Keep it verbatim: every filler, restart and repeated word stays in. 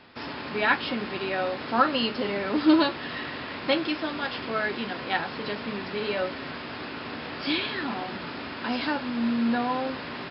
reaction video for me to do. Thank you so much for, you know, yeah, suggesting this video. Damn, I have no